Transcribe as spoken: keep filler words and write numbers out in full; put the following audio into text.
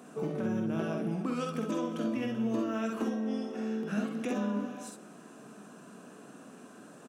Khúc ca lạc bước theo công thần tiên hòa khúc hát ca